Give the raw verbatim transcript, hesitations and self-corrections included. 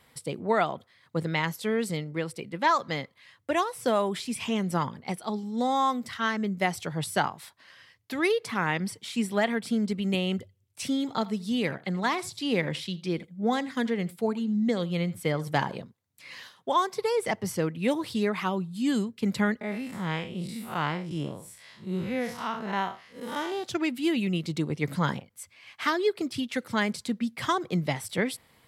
estate world with a master's in real estate development, but also she's hands-on as a long-time investor herself. Three times she's led her team to be named Team of the Year, and last year she did one hundred forty million dollars in sales value. Well, on today's episode, you'll hear how you can turn to review you need to do with your clients, how you can teach your clients to become investors,